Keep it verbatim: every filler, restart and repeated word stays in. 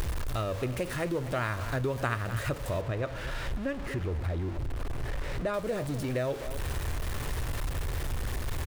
เอ่อเป็นคล้ายๆดวงตาดวงตานะครับขออภัยครับนั่นคือลมพายุดาวพฤหัสจริงๆแล้ว